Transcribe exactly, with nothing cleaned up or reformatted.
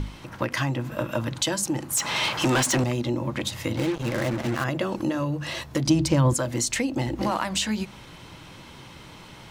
what kind of, of, of adjustments he must have made in order to fit in here. And, and I don't know the details of his treatment. Well, I'm sure you...